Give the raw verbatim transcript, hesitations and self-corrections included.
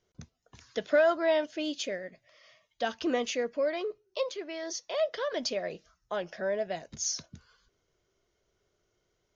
The program featured documentary reporting, interviews, and commentary on current events.